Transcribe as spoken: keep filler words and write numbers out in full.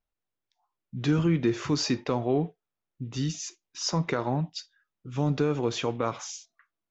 deux rue des Fossés Tanrot, dix, cent quarante, Vendeuvre-sur-Barse